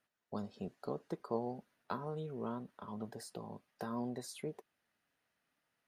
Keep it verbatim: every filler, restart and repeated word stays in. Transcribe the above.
When he got the call, Ali ran out of the store down the street.